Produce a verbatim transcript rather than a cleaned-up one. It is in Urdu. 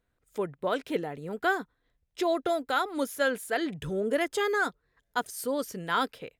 فٹ بال کھلاڑیوں کا چوٹوں کا مسلسل ڈھونگ رچانا افسوسناک ہے۔